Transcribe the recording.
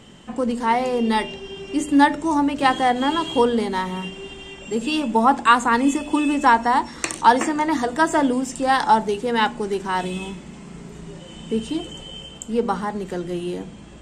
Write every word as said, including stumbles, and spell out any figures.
आपको दिखाए नट, इस नट को हमें क्या करना है ना, खोल लेना है। देखिए ये बहुत आसानी से खुल भी जाता है और इसे मैंने हल्का सा लूज किया और देखिए मैं आपको दिखा रही हूँ, देखिए ये बाहर निकल गई है।